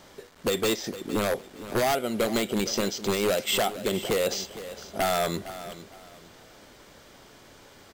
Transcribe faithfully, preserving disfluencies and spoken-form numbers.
they basically, you know, a lot of them don't make any sense to me, like Shotgun Kiss. Um,